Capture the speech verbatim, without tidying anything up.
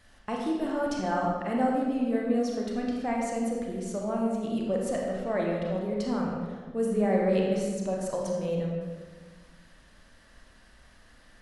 I keep a hotel, and I'll give you your meals for twenty-five cents apiece so long as you eat what's set before you and hold your tongue, was the irate Missus Buck's ultimatum.